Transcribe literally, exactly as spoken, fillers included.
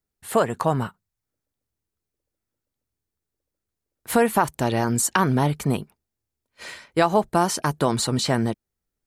Förekomma. Författarens anmärkning. Jag hoppas att de som känner